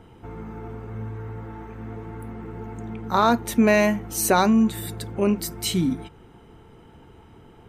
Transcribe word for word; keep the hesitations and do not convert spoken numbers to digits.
Atme sanft und tief.